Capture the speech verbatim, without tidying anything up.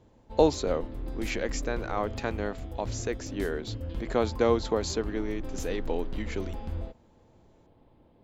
Also, we should extend our tenure of six years because those who are severely disabled usually